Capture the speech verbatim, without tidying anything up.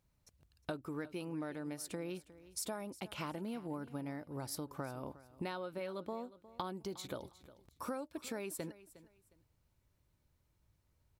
A gripping murder mystery starring Academy Award winner Russell Crowe. Now available on digital. Crowe portrays an